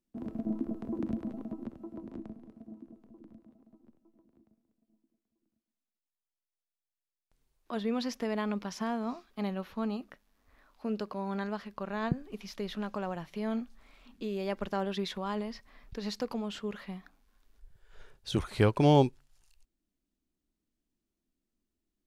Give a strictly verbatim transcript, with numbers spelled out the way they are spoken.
Os vimos este verano pasado en Europhonic, junto con Alba G. Corral, hicisteis una colaboración y ella aportaba los visuales. Entonces, ¿esto cómo surge? Surgió como